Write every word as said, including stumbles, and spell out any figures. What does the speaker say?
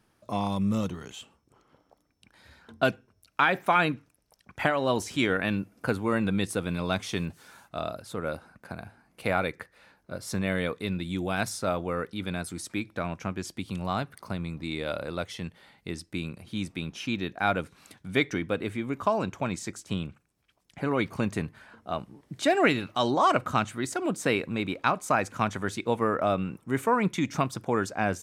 are murderers. Uh, I find parallels here, and because we're in the midst of an election uh, sort of kind of chaotic uh, scenario in the U S, uh, where even as we speak, Donald Trump is speaking live, claiming the uh, election is being, he's being cheated out of victory. But if you recall in twenty sixteen, Hillary Clinton um, generated a lot of controversy. Some would say maybe outsized controversy over um, referring to Trump supporters as